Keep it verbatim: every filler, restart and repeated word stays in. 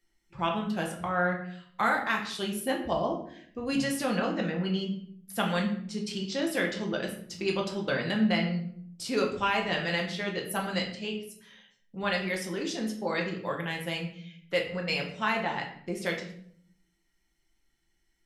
Problem to us are are actually simple, but we just don't know them, and we need someone to teach us or to lear to be able to learn them, then to apply them, and I'm sure that someone that takes one of your solutions for the organizing, that when they apply that, they start to